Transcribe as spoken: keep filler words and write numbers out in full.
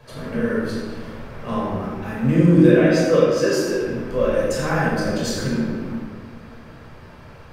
my nerves. Um, I knew that I still existed, but at times I just couldn't